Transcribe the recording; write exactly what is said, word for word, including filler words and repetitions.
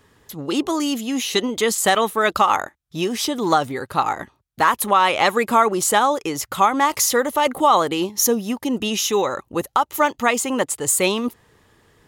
We believe you shouldn't just settle for a car. You should love your car. That's why every car we sell is CarMax certified quality, so you can be sure with upfront pricing that's the same.